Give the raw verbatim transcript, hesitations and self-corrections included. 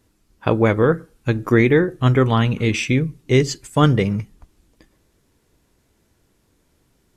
However, a greater underlying issue is funding.